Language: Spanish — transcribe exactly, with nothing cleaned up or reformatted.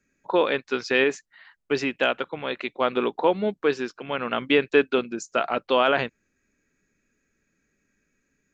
Entonces, pues sí, trato como de que cuando lo como, pues es como en un ambiente donde está a toda la gente